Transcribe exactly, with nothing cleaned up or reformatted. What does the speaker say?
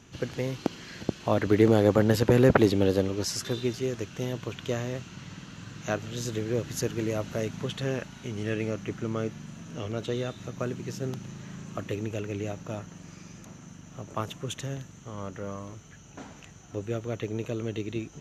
सकते हैं। और वीडियो में आगे बढ़ने से पहले प्लीज़ मेरे चैनल को सब्सक्राइब कीजिए। देखते हैं पोस्ट क्या है। एयरफोर्स डिलीवरी ऑफिसर के लिए आपका एक पोस्ट है। इंजीनियरिंग और डिप्लोमा होना चाहिए आपका क्वालिफिकेशन। और टेक्निकल के लिए आपका पाँच पोस्ट है और वो भी आपका टेक्निकल में डिग्री